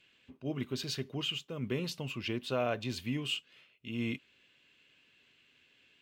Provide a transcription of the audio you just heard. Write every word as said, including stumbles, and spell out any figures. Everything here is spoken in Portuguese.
público, esses recursos também estão sujeitos a desvios e